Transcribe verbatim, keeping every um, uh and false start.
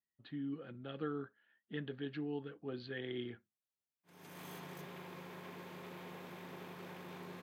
to another individual that was a